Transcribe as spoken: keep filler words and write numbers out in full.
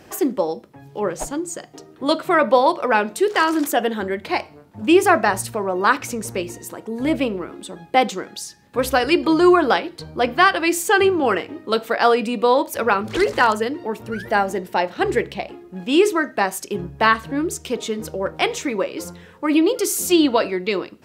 Fluorescent bulb or a sunset. Look for a bulb around two thousand seven hundred K. These are best for relaxing spaces like living rooms or bedrooms. For slightly bluer light, like that of a sunny morning, look for L E D bulbs around three thousand or three thousand five hundred K. These work best in bathrooms, kitchens, or entryways where you need to see what you're doing.